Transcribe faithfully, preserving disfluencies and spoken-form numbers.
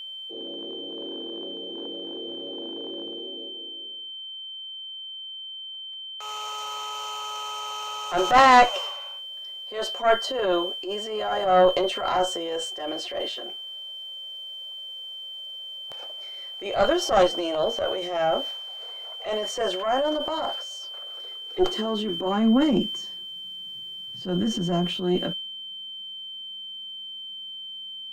I'm back. Here's part two, E Z I O intraosseous demonstration. The other size needles that we have, and it says right on the box, it tells you by weight. So this is actually a